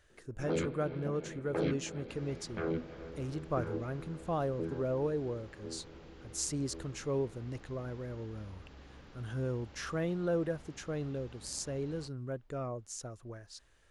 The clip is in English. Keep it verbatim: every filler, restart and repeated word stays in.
The Petrograd Military Revolutionary Committee, aided by the rank and file of the railway workers, had seized control of the Nikolai Railroad and hurled trainload after trainload of sailors and Red Guards southwest.